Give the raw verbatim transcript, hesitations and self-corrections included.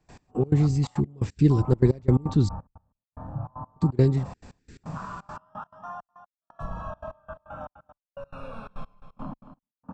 Hoje existe uma fila, na verdade há muitos muito grande.